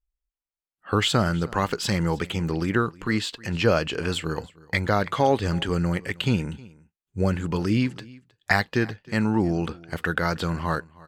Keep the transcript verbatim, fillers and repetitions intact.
Her son, the prophet Samuel, became the leader, priest, and judge of Israel, and God called him to anoint a king, one who believed, acted, and ruled after God's own heart.